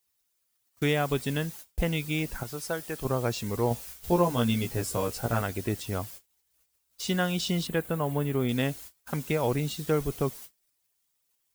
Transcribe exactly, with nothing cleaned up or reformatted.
그의 아버지는 페닉이 다섯 살 때 돌아가심으로 홀어머님이 돼서 자라나게 되지요. 신앙이 신실했던 어머니로 인해 함께 어린 시절부터